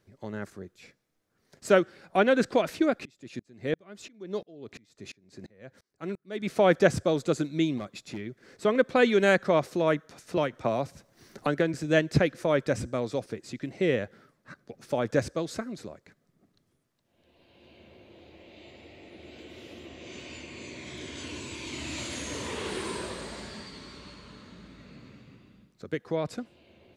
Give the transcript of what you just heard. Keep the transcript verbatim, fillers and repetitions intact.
on average. So I know there's quite a few acousticians in here, but I'm assuming we're not all acousticians in here. And maybe five decibels doesn't mean much to you. So I'm going to play you an aircraft flight, flight path. I'm going to then take five decibels off it so you can hear what five decibels sounds like. So a bit quieter.